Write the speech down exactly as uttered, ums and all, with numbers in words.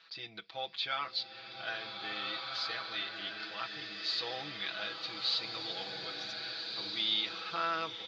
in the pop charts, and uh, certainly a clapping song uh, to sing along with. We have